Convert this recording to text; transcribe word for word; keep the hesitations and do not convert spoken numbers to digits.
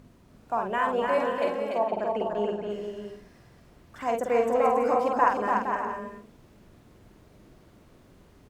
ก่อนหน้านี้ก็ยังเห็นตัวปกติดีใครจะไปรู้ว่าเขาคิดแบบนั้น